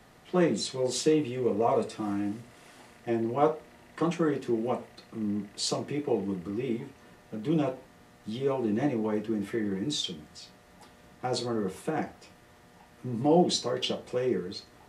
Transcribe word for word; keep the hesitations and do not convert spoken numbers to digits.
place will save you a lot of time, and what, contrary to what um, some people would believe, uh, do not yield in any way to inferior instruments. As a matter of fact, most archa players